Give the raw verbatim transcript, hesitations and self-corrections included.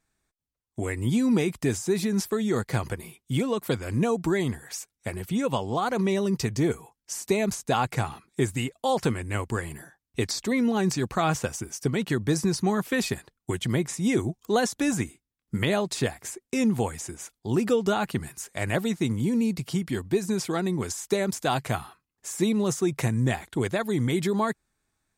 When you make decisions for your company, you look for the no-brainers. And if you have a lot of mailing to do, Stamps dot com is the ultimate no-brainer. It streamlines your processes to make your business more efficient, which makes you less busy. Mail checks, invoices, legal documents, and everything you need to keep your business running with Stamps dot com. Seamlessly connect with every major market.